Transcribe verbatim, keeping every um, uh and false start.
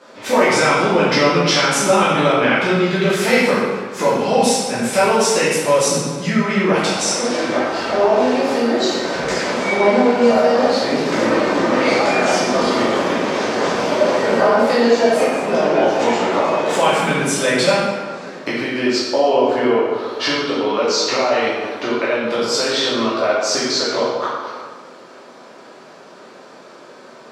For example, when German Chancellor Angela Merkel needed a favor from host and fellow statesperson Jüri Ratas. When will you finish? When will you finish? I'll finish at six. Five minutes later. If it is all of you suitable, let's try to end the session at six o'clock.